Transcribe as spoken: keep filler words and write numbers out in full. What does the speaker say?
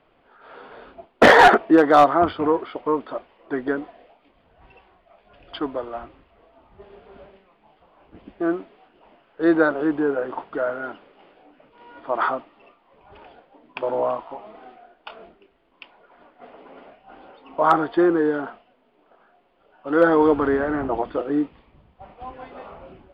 iyo gaar ahaan shucuubta degan Jubbaland in ciidan ciideeda ay ku gaaraan farxad barwaaqo waxaan rajaynayaa walaahi uga baryaa inay noqoto ciid